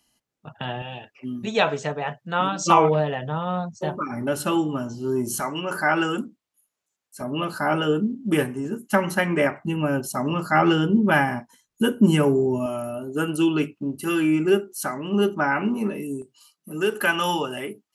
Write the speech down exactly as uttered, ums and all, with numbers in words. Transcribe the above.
À, Ừm. lý do vì sao vậy anh? Nó Lý do sâu hay là nó không sao? phải nó sâu mà rồi sóng nó khá lớn, sóng nó khá lớn, biển thì rất trong xanh đẹp nhưng mà sóng nó khá lớn và rất nhiều, ờ, dân du lịch chơi lướt sóng, lướt ván với lại lướt cano ở đấy.